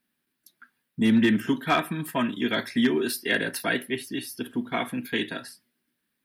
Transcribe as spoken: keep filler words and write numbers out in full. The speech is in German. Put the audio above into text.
Neben dem Flughafen von Iraklio ist er der zweitwichtigste Flughafen Kretas.